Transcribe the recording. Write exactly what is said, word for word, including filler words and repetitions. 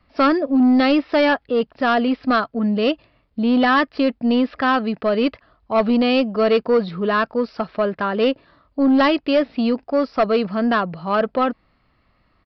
सन् उन्नाइस सय एकचालिसमा उनले लीला चिटनिसका विपरीत अभिनय गरेको झुलाको सफलताले उनलाई त्यस युगको सबैभन्दा भरपर्दो